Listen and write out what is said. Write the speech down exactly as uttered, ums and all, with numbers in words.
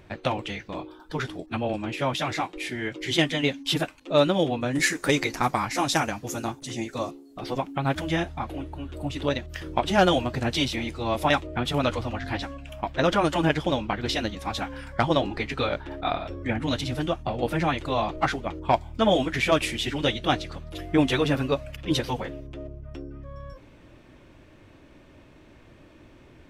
到这个透视图，那么我们需要向上去直线阵列细分，呃，那么我们是可以给它把上下两部分呢进行一个呃缩放，让它中间啊空空空隙多一点。好，接下来呢我们给它进行一个放样，然后切换到着色模式看一下。好，来到这样的状态之后呢，我们把这个线呢隐藏起来，然后呢我们给这个呃圆柱呢进行分段，呃我分上一个二十五段。好，那么我们只需要取其中的一段即可，用结构线分割，并且缩回。